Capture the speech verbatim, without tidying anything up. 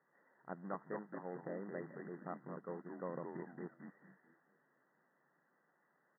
had nothing the whole game, basically, apart from the goal he scored, obviously.